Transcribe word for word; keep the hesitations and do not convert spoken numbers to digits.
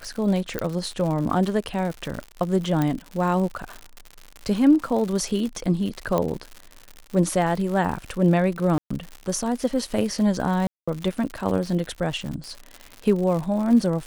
nature of the storm under the character of the giant Waoka. To him cold was heat, and heat cold. When sad he laughed, when merry groaned. The sides of his face and his eyes were of different colors and expressions. He wore horns or a